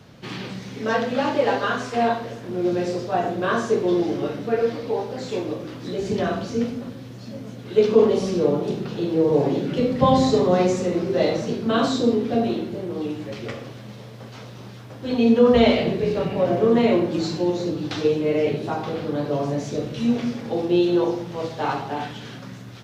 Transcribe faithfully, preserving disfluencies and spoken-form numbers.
Ma al di là della massa, come ho messo qua, di masse con uno, quello che conta sono le sinapsi, le connessioni, i neuroni, che possono essere diversi, ma assolutamente non inferiori. Quindi non è, ripeto ancora, non è un discorso di genere il fatto che una donna sia più o meno portata